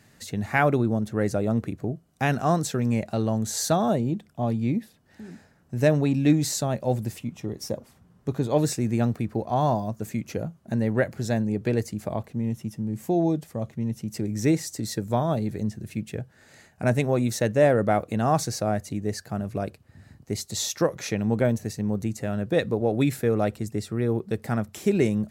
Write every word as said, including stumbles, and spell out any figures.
question, how do we want to raise our young people, and answering it alongside our youth, mm. then we lose sight of the future itself. Because obviously the young people are the future, and they represent the ability for our community to move forward, for our community to exist, to survive into the future. And I think what you've said there about in our society, this kind of like this destruction, and we'll go into this in more detail in a bit, but what we feel like is this real, the kind of killing